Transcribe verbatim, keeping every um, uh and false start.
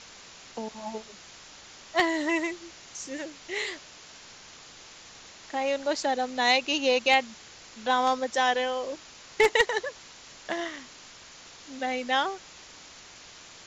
Oo. कहीं उनको शर्म ना आए कि ये क्या ड्रामा मचा रहे हो। नहीं ना।